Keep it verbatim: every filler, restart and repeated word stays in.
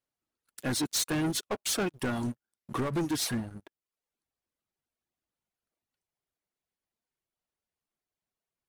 as it stands upside down, grubbing the sand.